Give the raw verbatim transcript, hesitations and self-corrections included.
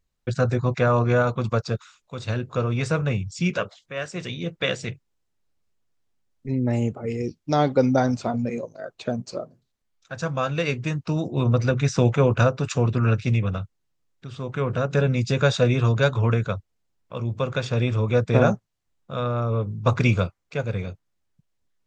मेरे साथ देखो क्या हो गया, कुछ बच्चे, कुछ हेल्प करो, ये सब नहीं, सीधा पैसे चाहिए, पैसे। नहीं भाई, इतना गंदा इंसान नहीं हूं मैं, अच्छा इंसान हूं। अच्छा मान ले एक दिन तू अ, मतलब कि सो के उठा, तू छोड़, तू लड़की नहीं बना, तू सो के उठा, तेरा नीचे का शरीर हो गया घोड़े का और ऊपर का शरीर हो गया तेरा हाँ। अ, बकरी का, क्या करेगा?